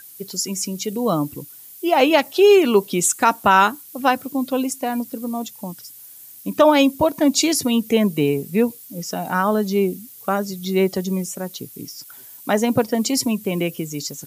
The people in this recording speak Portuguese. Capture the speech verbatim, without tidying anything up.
em sentido amplo. E aí aquilo que escapar vai para o controle externo do Tribunal de Contas. Então é importantíssimo entender, viu? Isso é a aula de quase direito administrativo, isso. Mas é importantíssimo entender que existe essa